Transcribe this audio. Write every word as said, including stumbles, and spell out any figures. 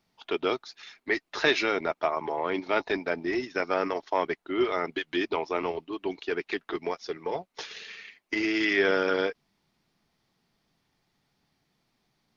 orthodoxe, mais très jeunes apparemment, hein, une vingtaine d'années. Ils avaient un enfant avec eux, un bébé dans un landau, donc il y avait quelques mois seulement. Et euh,